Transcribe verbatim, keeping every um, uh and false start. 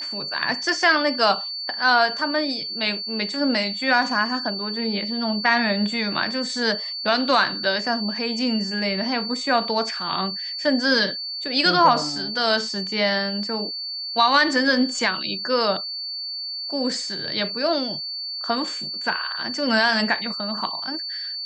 复杂。就像那个呃，他们也美美就是美剧啊啥，它很多就是也是那种单元剧嘛，就是短短的，像什么《黑镜》之类的，它也不需要多长，甚至就一个是多小时的，的时间，就完完整整讲一个故事，也不用很复杂，就能让人感觉很好啊。